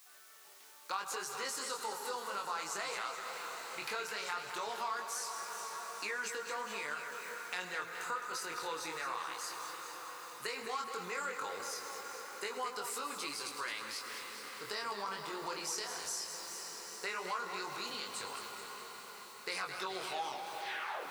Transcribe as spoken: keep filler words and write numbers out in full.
God says this is a fulfillment of Isaiah because they have dull hearts, ears that don't hear, and they're purposely closing their eyes. They want the miracles. They want the food Jesus brings, but they don't want to do what he says. They don't want to be obedient to him. They have dull hearts.